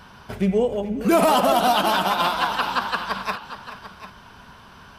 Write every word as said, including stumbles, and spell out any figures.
Tapi bohong.